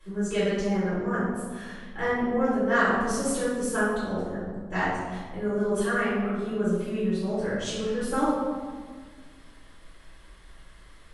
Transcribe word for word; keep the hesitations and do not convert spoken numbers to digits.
was given to him at once. And more than that, the sister of the son told him that in a little time, when he was a few years older, she would herself